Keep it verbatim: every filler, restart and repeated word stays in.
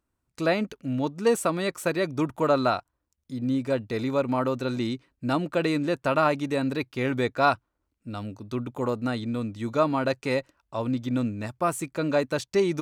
Client ಮೊದ್ಲೇ ಸಮಯಕ್ ಸರ್ಯಾಗ್ ದುಡ್ಡ್ ಕೊಡಲ್ಲ, ಇನ್ನೀಗ ಡೆಲಿವರ್ ಮಾಡೋದ್ರಲ್ಲಿ ನಮ್ ಕಡೆಯಿಂದ್ಲೇ ತಡ ಆಗಿದೆ ಅಂದ್ರೆ ಕೇಳ್ಬೇಕಾ?! ನಮ್ಗ್ ದುಡ್ಡ್ ಕೊಡೋದ್ನ ಇನ್ನೊಂದ್ ಯುಗ ಮಾಡಕ್ಕೆ ಅವ್ನಿಗಿನ್ನೊಂದ್ ನೆಪ ಸಿಕ್ಕಂಗಾಯ್ತಷ್ಟೇ ಇದು.